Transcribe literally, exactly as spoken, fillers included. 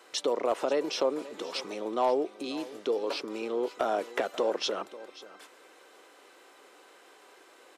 Dos referents són dos mil nou i dos mil catorze.